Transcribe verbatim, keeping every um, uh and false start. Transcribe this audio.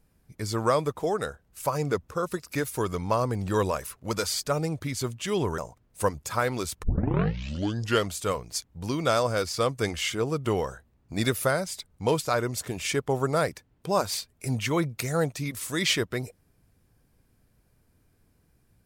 is around the corner. Find the perfect gift for the mom in your life with a stunning piece of jewelry from timeless gemstones. Blue Nile has something she'll adore. Need it fast? Most items can ship overnight. Plus, enjoy guaranteed free shipping